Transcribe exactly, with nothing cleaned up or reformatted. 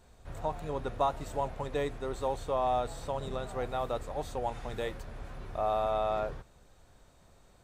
Talking about the Batis one point eight, there's also a Sony lens right now that's also one point eight. Uh,